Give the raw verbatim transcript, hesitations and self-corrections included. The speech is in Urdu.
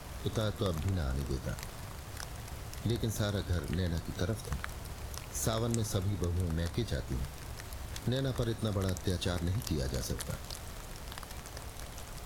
اتار تو اب بھی نہ آنے دیتا، لیکن سارا گھر نینا کی طرف تھا۔ ساون میں سبھی بہویں میکے جاتی ہیں، نینا پر اتنا بڑا اتیاچار نہیں کیا جا سکتا۔